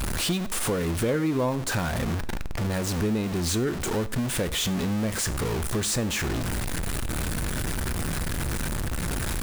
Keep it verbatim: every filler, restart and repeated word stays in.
keep for a very long time and has been a dessert or confection in Mexico for centuries.